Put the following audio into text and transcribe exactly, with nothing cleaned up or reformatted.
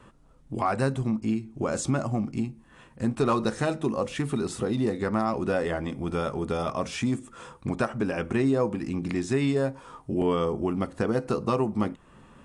وعددهم ايه واسمائهم ايه. انت لو دخلتوا الارشيف الاسرائيلي يا جماعه، وده يعني وده وده ارشيف متاح بالعبريه وبالانجليزيه والمكتبات تقدروا بمج...